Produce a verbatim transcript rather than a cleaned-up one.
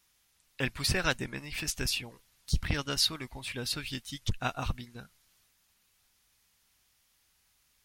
Elles poussèrent à des manifestations, qui prirent d'assaut le consulat soviétique à Harbin.